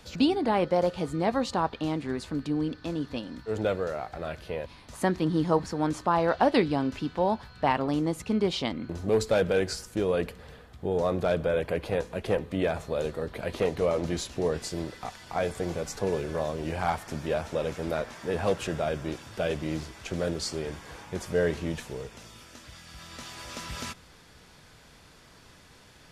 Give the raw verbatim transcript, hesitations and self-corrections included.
Being a diabetic has never stopped Andrews from doing anything. There's never a, and I can't. Something he hopes will inspire other young people battling this condition. Most diabetics feel like, well, I'm diabetic, I can't, I can't be athletic, or I can't go out and do sports, and I think that's totally wrong. You have to be athletic, and that it helps your diabe diabetes tremendously, and it's very huge for it.